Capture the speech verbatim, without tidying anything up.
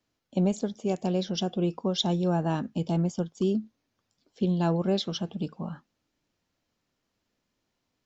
Hemezortzi atalez osaturiko saioa da eta hemezortzi film laburrez osaturikoa.